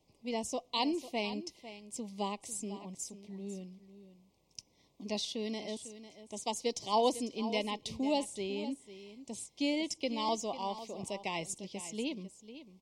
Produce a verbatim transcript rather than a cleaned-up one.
wie das so anfängt zu wachsen und zu blühen. Und das Schöne ist, das, was wir draußen in der Natur sehen, das gilt genauso auch für unser geistliches Leben.